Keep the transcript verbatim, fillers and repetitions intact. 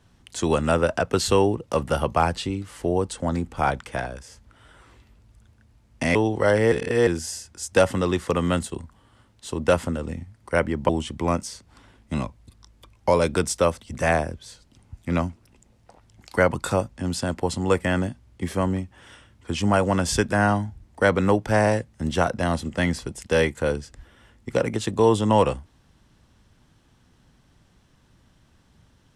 to another episode of the Hibachi four twenty podcast. And right here is it's definitely for the mental. So definitely grab your bowls, your blunts, you know, all that good stuff, your dabs, you know. Grab a cup, you know what I'm saying, pour some liquor in it, you feel me? Because you might want to sit down, grab a notepad, and jot down some things for today because you got to get your goals in order.